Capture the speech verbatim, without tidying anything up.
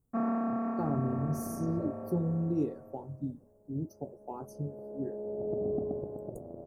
大明思宗烈皇帝吴宠华亲夫人。